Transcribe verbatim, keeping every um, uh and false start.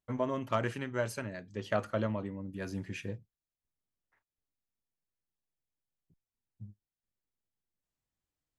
Sen bana onun tarifini bir versene ya. Bir de kağıt kalem alayım onu bir yazayım köşeye.